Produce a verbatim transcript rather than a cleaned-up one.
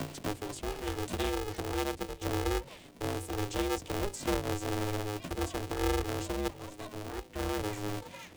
to the first one, and today we're delighted to be joined with uh, James Gates, who is a producer of Brian Hershey, who's the director, and